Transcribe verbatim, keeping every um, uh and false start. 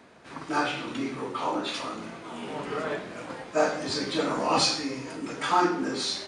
National Negro College Fund. That is a generosity and the kindness